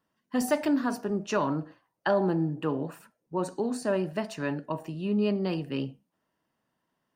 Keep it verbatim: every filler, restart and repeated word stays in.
Her second husband John Elmendorf was also a veteran of the Union Navy.